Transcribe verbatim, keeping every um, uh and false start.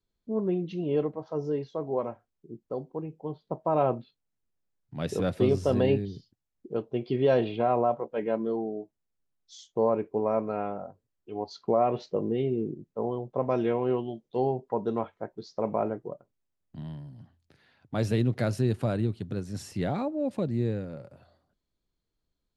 Não nem dinheiro para fazer isso agora. Então, por enquanto, está parado. Mas você Eu vai tenho também fazer. que, eu tenho que viajar lá para pegar meu histórico lá na, em Montes Claros também. Então, é um trabalhão e eu não estou podendo arcar com esse trabalho agora. Hum. Mas aí, no caso, você faria o quê? Presencial ou faria